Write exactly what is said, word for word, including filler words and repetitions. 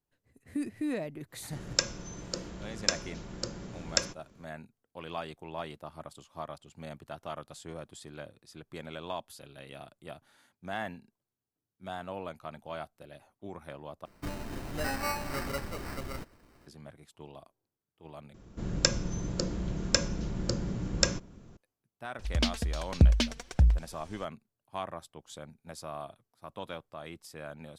hy- hyödyksi? No ensinnäkin mun mielestä meidän oli laji kuin laji tai harrastus kuin harrastus. Meidän pitää tarjota se hyöty sille, sille pienelle lapselle ja, ja mä, en, mä en ollenkaan niin kuin ajattele urheilua tai esimerkiksi tulla, tulla niin. Tärkein asia on, että, että ne saa hyvän harrastuksen, ne saa, saa toteuttaa itseään, ne